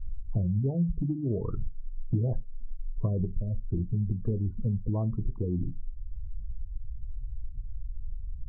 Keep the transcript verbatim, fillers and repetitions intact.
Home belongs to the Lord. Yes, cried the pastors, and together some philanthropic ladies.